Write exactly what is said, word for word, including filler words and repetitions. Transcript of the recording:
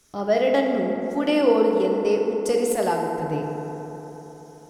ಅವೆರಡನ್ನೂ ಫುಡೇಒಲ್ ಎಂದೇ ಉಚ್ಚರಿಸಲಾಗುತ್ತದೆ.